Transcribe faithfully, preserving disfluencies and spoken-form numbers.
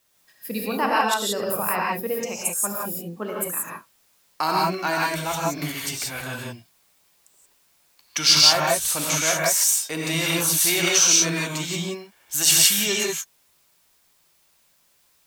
Für die wunderbare Stille und vor allem für den Text von Pfiffi Politzka. An eine Plattenkritikerin. Du schreibst von Tracks, in deren sphärische Melodien sich viel